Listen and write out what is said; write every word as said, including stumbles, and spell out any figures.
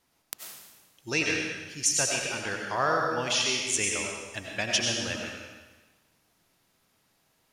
Later, he studied under R. Moshe Zeidel and Benjamin Lib.